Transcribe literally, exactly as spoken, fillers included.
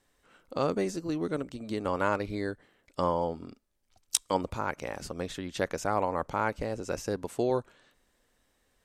Uh, basically, we're going to be getting on out of here um, on the podcast. So make sure you check us out on our podcast, as I said before.